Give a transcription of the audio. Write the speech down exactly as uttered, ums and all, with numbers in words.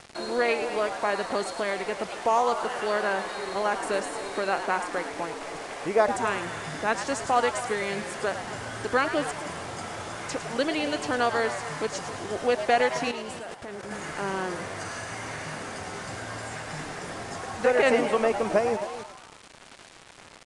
Great look by the post player to get the ball up the floor to Alexis for that fast break point. He got time. That's just called experience, but the Broncos t limiting the turnovers, which with better teams that can, um, better that can, teams will make them pay.